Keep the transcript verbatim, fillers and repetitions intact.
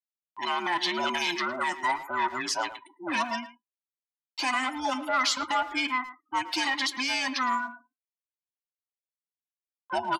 Imagine a major notebook always like, really? Can I have one verse about Peter? It can't just be Andrew. Oh,